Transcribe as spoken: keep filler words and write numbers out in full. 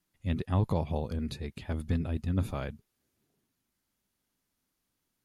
and alcohol intake have been identified.